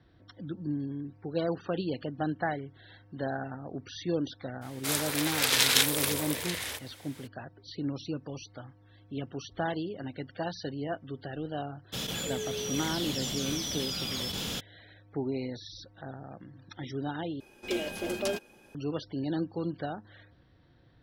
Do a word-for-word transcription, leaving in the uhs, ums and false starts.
poder oferir aquest ventall d'opcions que hauria de donar la de joventut és complicat si no s'hi aposta. I apostar-hi, en aquest cas, seria dotar-ho de, de personal i de gent que, que pogués, pogués eh, ajudar i que els joves tinguin en compte